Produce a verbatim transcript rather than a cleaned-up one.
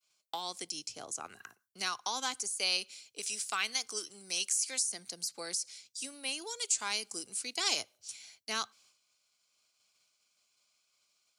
all the details on that. Now, all that to say, if you find that gluten makes your symptoms worse, you may want to try a gluten-free diet. Now,